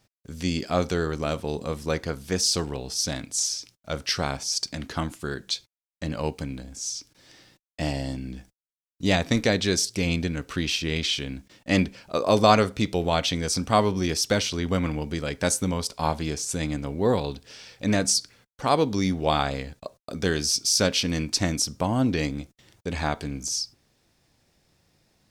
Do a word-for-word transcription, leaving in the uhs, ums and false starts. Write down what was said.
the other level of like a visceral sense of trust and comfort and openness. And yeah, I think I just gained an appreciation. And a, a lot of people watching this, and probably especially women, will be like, that's the most obvious thing in the world. And that's probably why there's such an intense bonding that happens